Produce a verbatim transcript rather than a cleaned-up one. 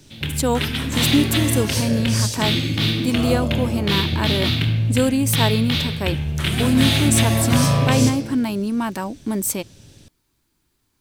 चक जिस्निथि जौथाइनि हाथाइ दिल्लीयाव गहेना आरो जरी साड़िनि थाखाय बयनिख्रुइ साबसिन बायनाय फाननायनि मादाव मोनसे।